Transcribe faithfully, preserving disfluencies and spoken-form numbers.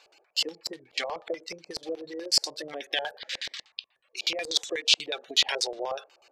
Kilted Jock, I think is what it is, something like that. He has a spreadsheet up which has a lot